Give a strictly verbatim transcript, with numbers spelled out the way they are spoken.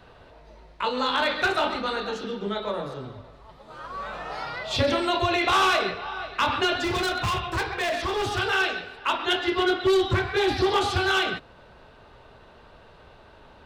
আল্লাহ আরেকটা জাতি বানাইতে শুধু গুনাহ করার জন্য। সেজন্য বলি ভাই, আপনার জীবনে পাপ থাকবে সমস্যা নাই, আপনার জীবনে ভুল থাকবে সমস্যা নাই,